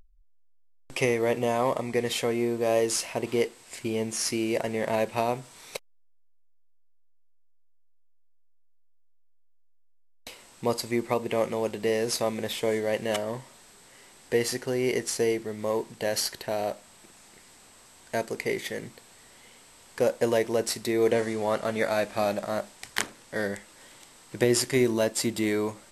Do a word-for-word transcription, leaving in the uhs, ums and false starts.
Okay, right now I'm going to show you guys how to get V N C on your iPod. Most of you probably don't know what it is, so I'm going to show you right now. Basically, it's a remote desktop application. It like lets you do whatever you want on your iPod, uh, or it basically lets you do